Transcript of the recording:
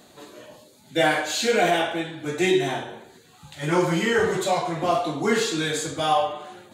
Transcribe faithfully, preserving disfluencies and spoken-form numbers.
that should have happened but didn't happen. And over here, we're talking about the wish list, about